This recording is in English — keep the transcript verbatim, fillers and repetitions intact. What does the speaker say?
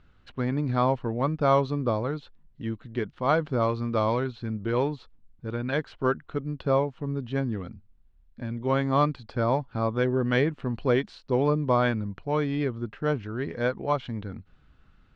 explaining how for one thousand dollars you could get five thousand dollars in bills that an expert couldn't tell from the genuine, and going on to tell how they were made from plates stolen by an employee of the Treasury at Washington.